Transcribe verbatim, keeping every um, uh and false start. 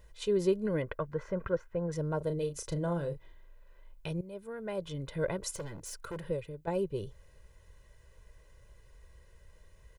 She was ignorant of the simplest things a mother needs to know, and never imagined her abstinence could hurt her baby.